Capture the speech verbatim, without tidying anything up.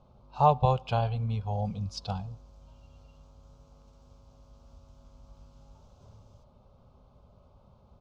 How about driving me home in style?